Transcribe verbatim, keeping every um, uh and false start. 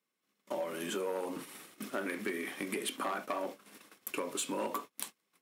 or on his own, and he'd be, he'd get his pipe out to have a smoke.